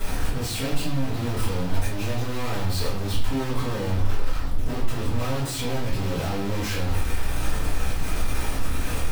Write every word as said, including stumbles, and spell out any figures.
The strikingly beautiful and gentle lines of this poor girl looked with mild serenity at Alyosha.